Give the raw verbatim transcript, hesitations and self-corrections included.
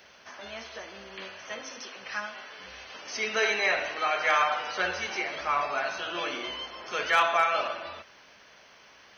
明年顺利，身体健康。新的一年，祝大家身体健康，万事如意，阖家欢乐。